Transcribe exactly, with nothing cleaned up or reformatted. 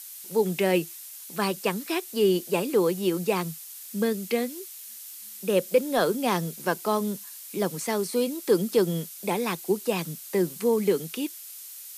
vùng trời và chẳng khác gì dải lụa dịu dàng, mơn trớn. Đẹp đến ngỡ ngàng và con lòng xao xuyến tưởng chừng đã là của chàng từ vô lượng kiếp.